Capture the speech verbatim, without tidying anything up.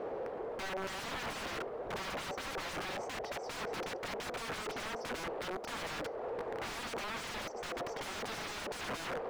Such as